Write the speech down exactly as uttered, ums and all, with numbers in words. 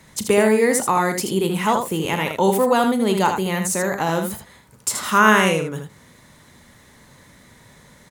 barriers are to eating healthy, and I overwhelmingly got the answer of time.